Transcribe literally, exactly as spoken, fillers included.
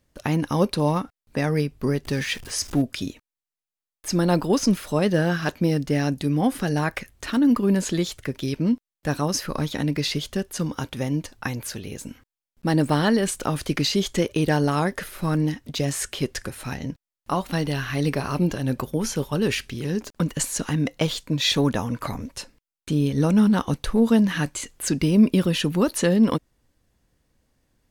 Ein Autor, very British spooky. Zu meiner großen Freude hat mir der Dumont Verlag tannengrünes Licht gegeben, daraus für euch eine Geschichte zum Advent einzulesen. Meine Wahl ist auf die Geschichte Ada Lark von Jess Kidd gefallen, auch weil der Heilige Abend eine große Rolle spielt und es zu einem echten Showdown kommt. Die Londoner Autorin hat zudem irische Wurzeln und